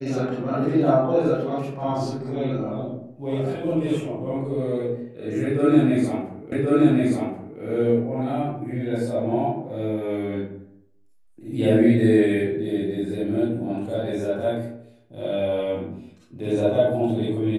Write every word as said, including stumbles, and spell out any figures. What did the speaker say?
Exactement. L'éliminatoire, exactement, tu penses que... Voilà. Oui, très bonne question. Donc, euh, je vais donner un exemple. Je vais donner un exemple. Euh, on a vu récemment, euh, il y a eu des, des, des émeutes, ou en tout cas des attaques, euh, des attaques contre les communautés